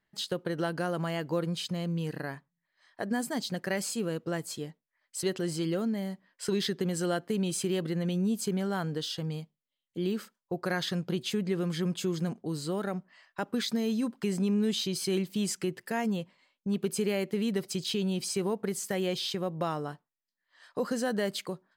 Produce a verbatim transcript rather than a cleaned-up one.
что предлагала моя горничная Мирра. Однозначно красивое платье. Светло-зелёное, с вышитыми золотыми и серебряными нитями-ландышами. Лиф украшен причудливым жемчужным узором, а пышная юбка из немнущейся эльфийской ткани не потеряет вида в течение всего предстоящего бала. Ох и задачку,